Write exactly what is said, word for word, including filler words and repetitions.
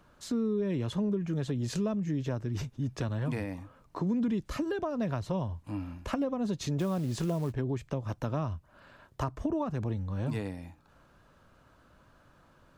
스의 여성들 중에서 이슬람주의자들이 있잖아요. 네. 그분들이 탈레반에 가서 음. 탈레반에서 진정한 이슬람을 배우고 싶다고 갔다가 다 포로가 돼버린 거예요. 네.